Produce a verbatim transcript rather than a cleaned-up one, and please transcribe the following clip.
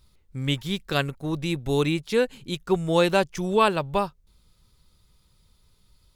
मिगी कनकु दी बोरी च इक मोए दा चूहा लब्भा।